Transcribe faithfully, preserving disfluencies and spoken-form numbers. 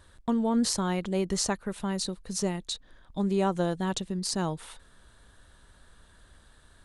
On one side lay the sacrifice of Cosette, on the other that of himself.